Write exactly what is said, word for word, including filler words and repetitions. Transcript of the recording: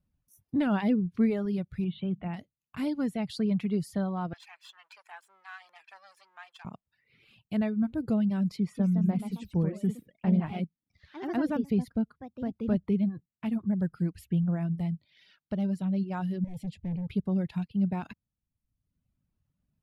No, I really appreciate that. I was actually introduced to the law of attraction in two thousand nine after losing my job. And I remember going on to some, some message, message boards. boards. I mean, I, had, I, was, I was on Facebook, Facebook but, they, but they didn't, I don't remember groups being around then. But I was on a Yahoo message board and people were talking about